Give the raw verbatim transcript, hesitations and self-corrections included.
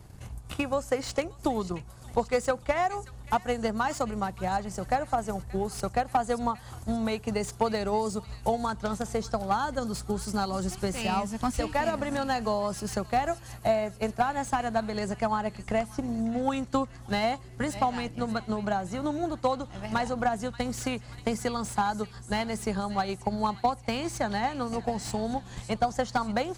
que vocês têm tudo. Porque se eu quero aprender mais sobre maquiagem, se eu quero fazer um curso, se eu quero fazer uma, um make desse poderoso ou uma trança, vocês estão lá dando os cursos na loja especial. Certeza, se eu quero abrir meu negócio, se eu quero é, entrar nessa área da beleza, que é uma área que cresce muito, né? Principalmente no, no Brasil, no mundo todo, é mas o Brasil tem se, tem se lançado, né, nesse ramo aí como uma potência, né, no, no consumo. Então vocês também